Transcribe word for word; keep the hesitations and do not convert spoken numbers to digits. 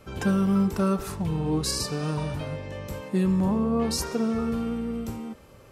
tanta força e mostra